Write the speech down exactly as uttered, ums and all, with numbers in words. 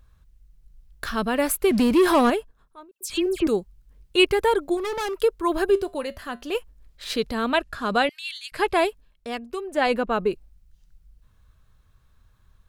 খাবার আসতে দেরি হওয়ায় আমি চিন্তিত। এটা তার গুণমানকে প্রভাবিত করে থাকলে সেটা আমার খাবার নিয়ে লেখাটায় একদম জায়গা পাবে।